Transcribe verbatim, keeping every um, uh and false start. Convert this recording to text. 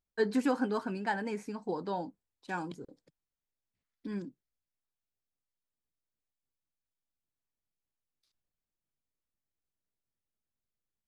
呃，就是有很多很敏感的内心活动这样子。嗯